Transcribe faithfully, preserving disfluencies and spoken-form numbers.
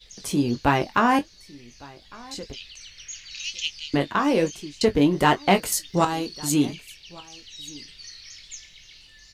to you by I shipping at I O T shipping dot X Y Z.